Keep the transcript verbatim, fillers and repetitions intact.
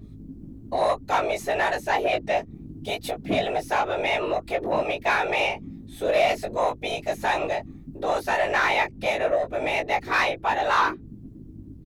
ओ commissioner सहित किछु film सब में मुख्य भूमिका में सुरेश गोपीक संग दोसर नायक केर रूप में देखाई पड़ला।